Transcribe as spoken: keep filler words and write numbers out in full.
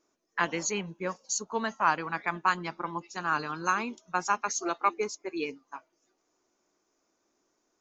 Ad esempio, su come fare una campagna promozionale online basata sulla propria esperienza.